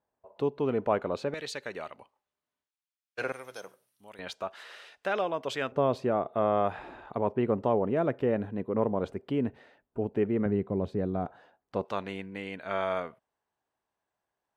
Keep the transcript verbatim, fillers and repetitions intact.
Tuttuutelin paikalla Severi sekä Jarmo. Terve, terve. Morjesta. Täällä ollaan tosiaan taas ja äh, about viikon tauon jälkeen, niin kuin normaalistikin. Puhuttiin viime viikolla siellä tota niin, niin, äh,